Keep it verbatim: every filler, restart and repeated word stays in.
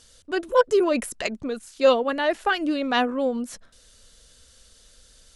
But what do you expect, monsieur, when I find you in my rooms?